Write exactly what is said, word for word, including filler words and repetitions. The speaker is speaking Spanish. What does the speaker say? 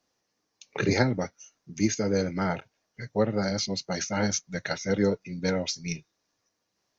Grijalba, vista del mar, recuerda esos paisajes de caserío inverosímil.